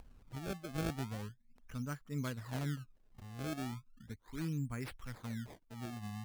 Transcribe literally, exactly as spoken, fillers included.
He lived at Winnebago, conducting by the hand Lady, the Queen Vice President of the evening.